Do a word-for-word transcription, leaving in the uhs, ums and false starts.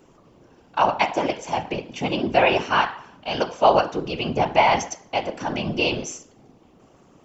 Our athletes have been training very hard and look forward to giving their best at the coming Games.